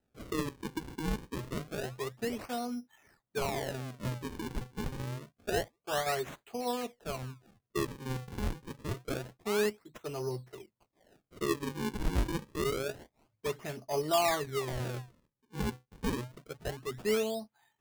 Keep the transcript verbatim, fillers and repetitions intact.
Vacation, the price tour, which gonna rotate. They can allow your view